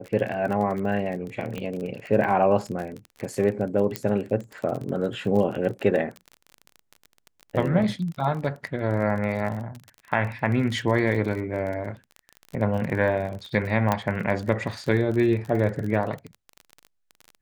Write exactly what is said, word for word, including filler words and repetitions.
فرقة نوعا ما يعني مش عارف يعني فرقة على راسنا يعني كسبتنا الدوري السنة اللي فاتت فما نقدرش نقول غير كده يعني. طب آه، ماشي، أنت عندك آه، يعني ح- حنين شوية إلى ال إلى من إلى توتنهام عشان أسباب شخصية، دي حاجة ترجع لك.